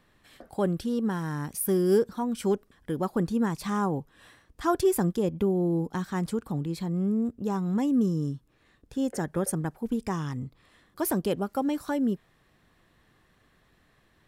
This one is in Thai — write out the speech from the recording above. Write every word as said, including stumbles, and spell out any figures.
คนที่มาซื้อห้องชุดหรือว่าคนที่มาเช่าเท่าที่สังเกตดูอาคารชุดของดิฉันยังไม่มีที่จอดรถสำหรับผู้พิการก็สังเกตว่าก็ไม่ค่อยมี